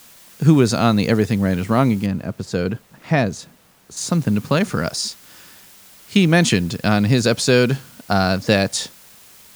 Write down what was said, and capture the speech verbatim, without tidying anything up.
who was on the Everything Right is Wrong Again episode, has something to play for us. He mentioned on his episode uh, that